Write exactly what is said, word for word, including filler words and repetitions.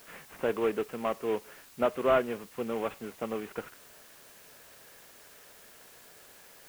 Segway do tematu naturalnie wypłynął właśnie ze stanowiska